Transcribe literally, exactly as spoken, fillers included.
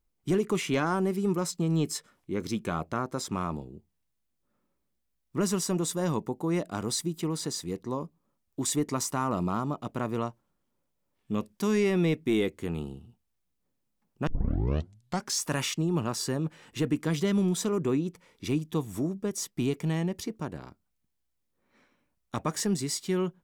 jelikož já nevím vlastně nic, jak říká táta s mámou. Vlezl jsem do svého pokoje a rozsvítilo se světlo, u světla stála máma a pravila: no to je mi pěkný. Na... tak strašným hlasem, že by každému muselo dojít, že jí to vůbec pěkné nepřipadá. A pak jsem zjistil,